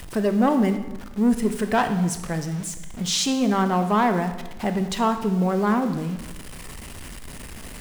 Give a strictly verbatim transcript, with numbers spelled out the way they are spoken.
For the moment, Ruth had forgotten his presence, and she and Aunt Elvira had been talking more loudly.